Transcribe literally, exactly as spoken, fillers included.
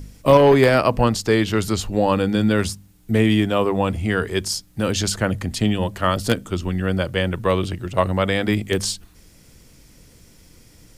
Oh yeah, up on stage there's this one, and then there's maybe another one here. It's no, it's just kind of continual and constant, because when you're in that band of brothers like you're talking about, Andy, it's